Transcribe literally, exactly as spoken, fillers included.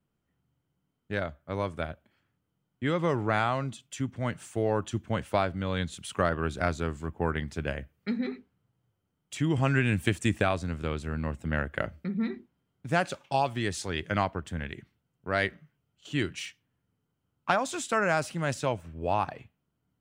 Yeah, I love that. You have around two point four, two point five million subscribers as of recording today. Mm-hmm. two hundred fifty thousand of those are in North America. Mm-hmm. That's obviously an opportunity, right? Huge. I also started asking myself why.